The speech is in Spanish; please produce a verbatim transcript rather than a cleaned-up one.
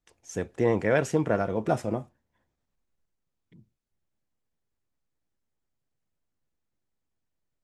Se tienen que ver siempre a largo plazo, ¿no?